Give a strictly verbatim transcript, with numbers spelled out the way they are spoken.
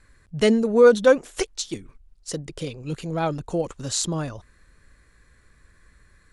"Then the words don't fit you," said the king, looking round the court with a smile.